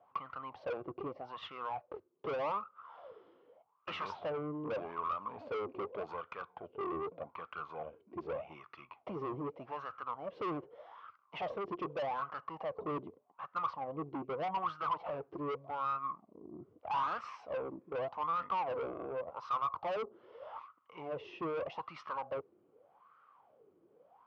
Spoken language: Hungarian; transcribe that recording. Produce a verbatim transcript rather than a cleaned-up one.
a népszerűtő kétezres évektől, és aztán... Nagyon jól emlékszem, kétezer-kettőtől jöttem kétezer-tizenhétig. tizenhétig vezetted a népszerűt, és aztán itt csak bejelentettétek, hogy hát nem azt mondom, hogy nyugdíjba vonulsz, de hogy hátrébb állsz a életvonaltól, a szavaktól, és ezt a tiszteletben